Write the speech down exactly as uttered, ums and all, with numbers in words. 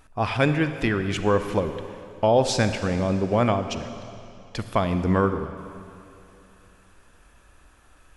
A hundred theories were afloat, all centering on the one object: to find the murderer.